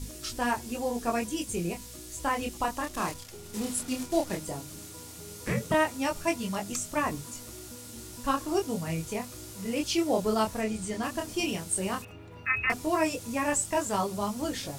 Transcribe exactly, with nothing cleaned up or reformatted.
что его руководители стали потакать людским похотям. Это необходимо исправить. Как вы думаете, для чего была проведена конференция, о которой я рассказал вам выше?